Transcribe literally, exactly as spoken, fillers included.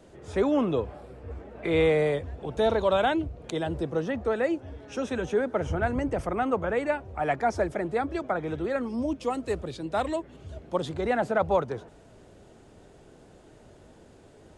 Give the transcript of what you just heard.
Segundo, eh, ustedes recordarán que el anteproyecto de ley yo se lo llevé personalmente a Fernando Pereira a la casa del Frente Amplio para que lo tuvieran mucho antes de presentarlo por si querían hacer aportes.